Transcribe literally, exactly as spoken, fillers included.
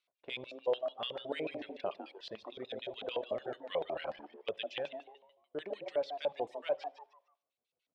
taking on a range of topics, including the new adult learner program, but the channel to address federal threats